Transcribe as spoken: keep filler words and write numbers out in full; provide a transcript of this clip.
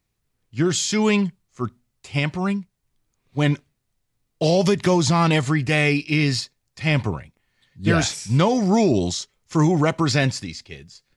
You're suing for tampering when all that goes on every day is tampering. There's yes. no rules for who represents these kids.